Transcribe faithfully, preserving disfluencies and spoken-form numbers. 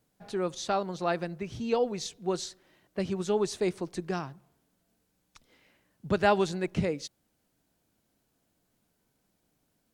of Solomon's life, and he always was that he was always faithful to God. But that wasn't the case.